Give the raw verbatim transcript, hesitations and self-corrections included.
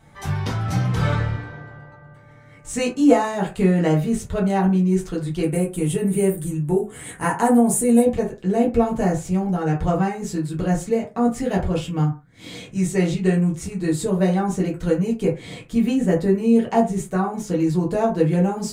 C'est hier que la vice-première ministre du Québec, Geneviève Guilbeault, a annoncé l'implantation dans la province du bracelet anti-rapprochement. Il s'agit d'un outil de surveillance électronique qui vise à tenir à distance les auteurs de violences